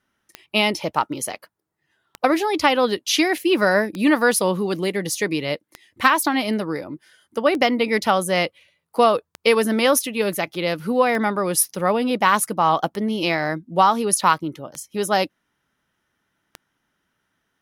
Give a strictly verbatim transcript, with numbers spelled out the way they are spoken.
and hip-hop music. Originally titled Cheer Fever, Universal, who would later distribute it, passed on it in the room. The way Bendinger tells it, quote, "It was a male studio executive who I remember was throwing a basketball up in the air while he was talking to us. He was like,